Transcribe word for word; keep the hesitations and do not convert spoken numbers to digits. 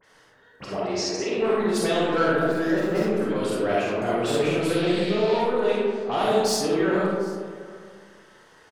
twenty sixteen, where we just mailed for most irrational conversations that make you feel overly. I'm still your host.